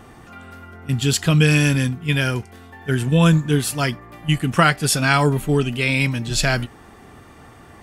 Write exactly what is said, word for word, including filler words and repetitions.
and just come in and, you know, there's one, there's like, you can practice an hour before the game and just have